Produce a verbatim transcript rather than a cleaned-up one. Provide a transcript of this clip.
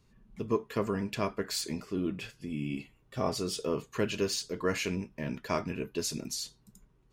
The book covering topics include the causes of prejudice, aggression, and cognitive dissonance.